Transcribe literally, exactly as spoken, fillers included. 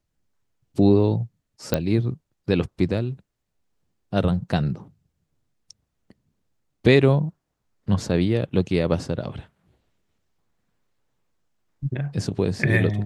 pudo salir del hospital arrancando, pero no sabía lo que iba a pasar ahora. Ya. Eso puedes seguirlo Eh, tú.